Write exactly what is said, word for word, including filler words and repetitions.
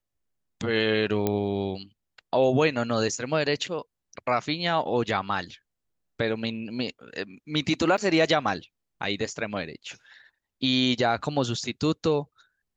pero, o bueno, no, de extremo derecho, Rafinha o Yamal, pero mi, mi, eh, mi titular sería Yamal, ahí de extremo derecho. Y ya como sustituto.